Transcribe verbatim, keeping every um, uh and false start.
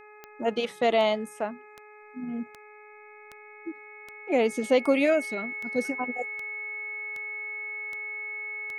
La differenza. Mh. Magari se sei curioso, possiamo andare